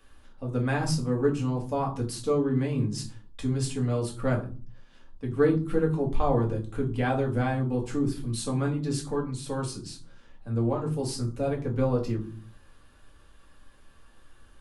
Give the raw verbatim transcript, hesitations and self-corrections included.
of the mass of original thought that still remains to Mister Mill's credit, the great critical power that could gather valuable truth from so many discordant sources, and the wonderful synthetic ability